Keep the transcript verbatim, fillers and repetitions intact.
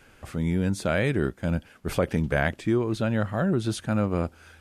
offering you insight or kind of reflecting back to you what was on your heart? Or was this kind of a